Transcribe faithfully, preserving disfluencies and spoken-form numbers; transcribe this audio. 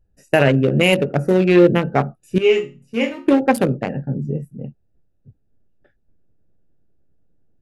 したらいいよね、とか、そういうなんか、知恵、知恵の教科書みたいな感じですね。